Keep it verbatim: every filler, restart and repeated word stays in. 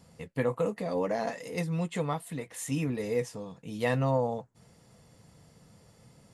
Eh, Pero creo que ahora es mucho más flexible eso y ya no,